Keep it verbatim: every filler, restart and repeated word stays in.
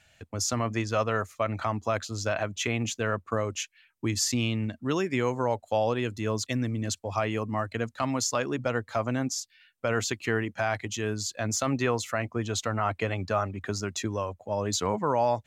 With some of these other fund complexes that have changed their approach, we've seen really the overall quality of deals in the municipal high yield market have come with slightly better covenants, better security packages, and some deals, frankly, just are not getting done because they're too low of quality. So overall,